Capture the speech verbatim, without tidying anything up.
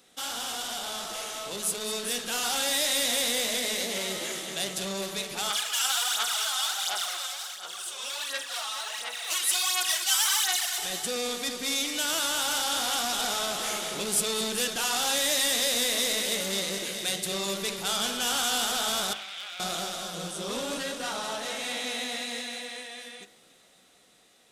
हुजूर दाए मैं जो बिखाना हुजूर दाए हुजूर दाए मैं जो भी पीना हुजूर दाए मैं जो बिखाना हुजूर दाए